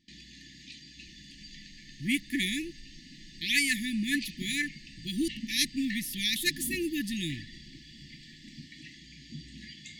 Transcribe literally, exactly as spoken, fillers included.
विक्रम आई यहाँ मंच पर बहुत आत्मविश्वासक संग बजलहुँ।